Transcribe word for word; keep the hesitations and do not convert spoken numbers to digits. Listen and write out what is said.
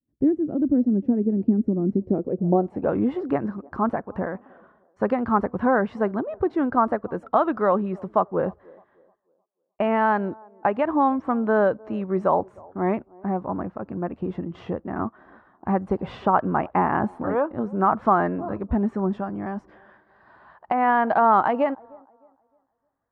There's this other person that tried to get him canceled on TikTok like months ago. You should get in contact with her. So I get in contact with her. She's like, let me put you in contact with this other girl he used to fuck with. And I get home from the, the results, right? I have all my fucking medication and shit now. I had to take a shot in my ass. Like, it was not fun. Like a penicillin shot in your ass. And uh, I get...